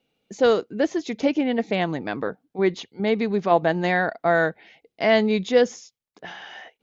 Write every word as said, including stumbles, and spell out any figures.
so this is you're taking in a family member, which maybe we've all been there, or and you just